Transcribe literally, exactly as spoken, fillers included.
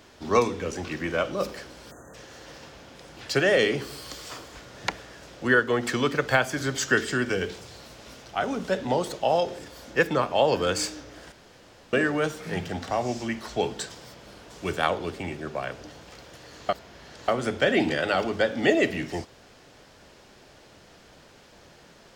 Road doesn't give you that look. Today, we are going to look at a passage of scripture that I would bet most all, if not all of us, are familiar with and can probably quote without looking in your Bible. If I was a betting man, I would bet many of you can.